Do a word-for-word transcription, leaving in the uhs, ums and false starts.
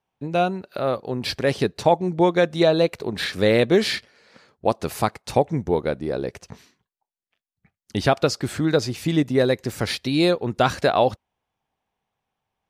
äh, und spreche Toggenburger Dialekt und Schwäbisch. What the fuck, Toggenburger Dialekt? Ich habe das Gefühl, dass ich viele Dialekte verstehe und dachte auch,